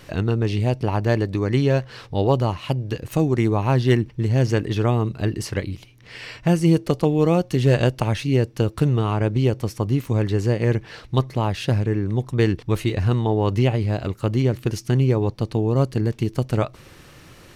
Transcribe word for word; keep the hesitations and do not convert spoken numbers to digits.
أمام جهات العدالة الدولية ووضع حد فوري وعاجل لهذا الإجرام الإسرائيلي. هذه التطورات جاءت عشية قمة عربية تستضيفها الجزائر مطلع الشهر المقبل، وفي أهم مواضيعها القضية الفلسطينية والتطورات التي تطرأ